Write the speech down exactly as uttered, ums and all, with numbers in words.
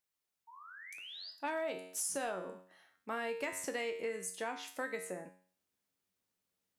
All right, so my guest today is Josh Ferguson.